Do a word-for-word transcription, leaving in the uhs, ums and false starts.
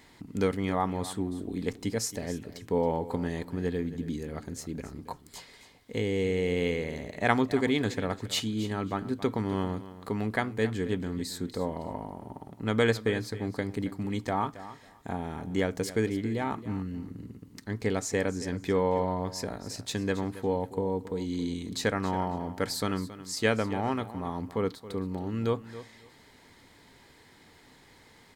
dormivamo sui letti castello, tipo come, come delle D B, delle vacanze di branco. E era molto carino, c'era la cucina, il bagno, tutto come, come un campeggio. Lì abbiamo vissuto una bella esperienza comunque anche di comunità, eh, di alta squadriglia. Mm, anche la sera, ad esempio, si, si accendeva un fuoco, poi c'erano persone sia da Monaco ma un po' da tutto il mondo.